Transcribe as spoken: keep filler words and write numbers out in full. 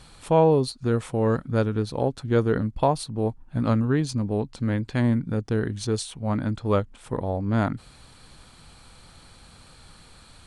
follows, therefore, that it is altogether impossible and unreasonable to maintain that there exists one intellect for all men.